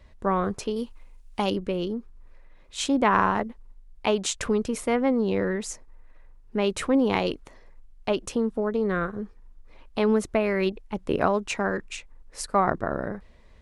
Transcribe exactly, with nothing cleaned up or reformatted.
Bronte, A B. She died, aged twenty-seven years, May twenty-eighth, eighteen forty-nine, and was buried at the Old Church, Scarborough.